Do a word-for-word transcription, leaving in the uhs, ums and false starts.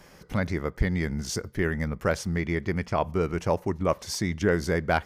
Plenty of opinions appearing in the press and media. Dimitar Berbatov would love to see Jose back